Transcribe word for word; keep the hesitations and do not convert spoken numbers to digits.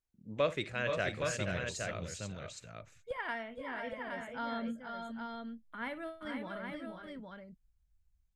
Buffy kind of tackles similar, similar, similar stuff. Yeah, yeah, yeah. It does. Um, um, um, I really, I wanted, I really wanted.